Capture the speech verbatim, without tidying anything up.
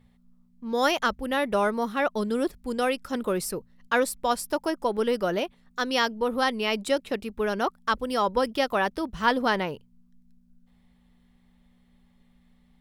মই আপোনাৰ দৰমহাৰ অনুৰোধ পুনৰীক্ষণ কৰিছো আৰু স্পষ্টকৈ ক'বলৈ গলে আমি আগবঢ়োৱা ন্যায্য ক্ষতিপূৰণক আপুনি অৱজ্ঞা কৰাটো ভাল হোৱা নাই।